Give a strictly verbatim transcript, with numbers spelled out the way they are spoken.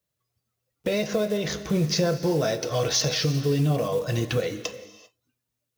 Beth oedd eich pwyntiau bwled o'r sesiwn flaenorol yn ei dweud?